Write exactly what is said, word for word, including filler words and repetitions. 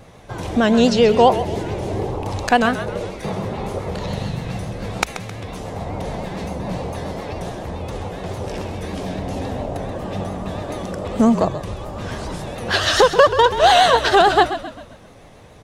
まあにじゅうごかな。なんか